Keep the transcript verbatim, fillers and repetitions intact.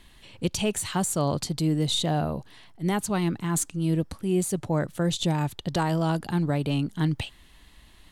It takes hustle to do this show, and that's why I'm asking you to please support First Draft, a dialogue on writing on paper.